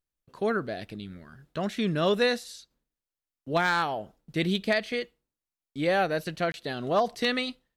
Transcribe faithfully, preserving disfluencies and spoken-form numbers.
quarterback anymore. Don't you know this? Wow. Did he catch it? Yeah, that's a touchdown. Well, Timmy,